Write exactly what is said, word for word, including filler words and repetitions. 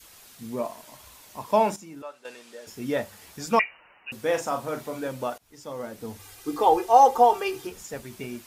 Well, I can't see London in there, so yeah, it's not the best I've heard from them, but it's alright though. We can't, we all can't make hits every day.